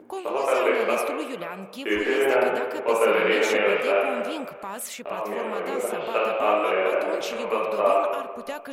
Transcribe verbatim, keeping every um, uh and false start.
Concluzia analistului Iulian Chivu este că dacă P S R M și P D conving P A S și platforma D A S să bată palma, atunci Igor Dodon ar putea câștiga